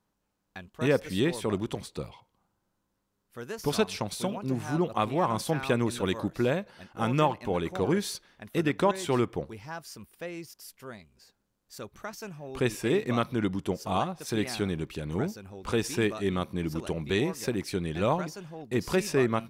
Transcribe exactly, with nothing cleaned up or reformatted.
et appuyez sur le bouton Store. Pour cette chanson, nous voulons avoir un son de piano sur les couplets, un orgue pour les chorus et des cordes sur le pont. Pressez et maintenez le bouton A, sélectionnez le piano, pressez et maintenez le bouton B, sélectionnez l'orgue, et pressez et maintenez